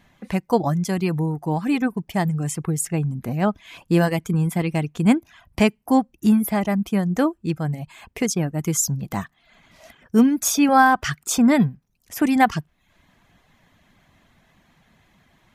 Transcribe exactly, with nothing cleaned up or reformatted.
배꼽 언저리에 모으고 허리를 굽혀하는 것을 볼 수가 있는데요. 이와 같은 인사를 가리키는 배꼽 인사란 표현도 이번에 표제어가 됐습니다. 음치와 박치는 소리나 박